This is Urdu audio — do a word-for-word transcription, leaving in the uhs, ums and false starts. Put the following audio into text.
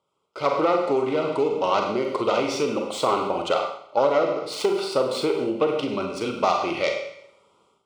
کھپڑا کوڈیا کو بعد میں کھدائی سے نقصان پہنچا اور اب صرف سب سے اوپر کی منزل باقی ہے۔